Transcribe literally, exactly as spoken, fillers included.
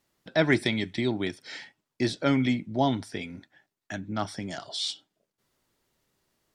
Everything you deal with is only one thing and nothing else.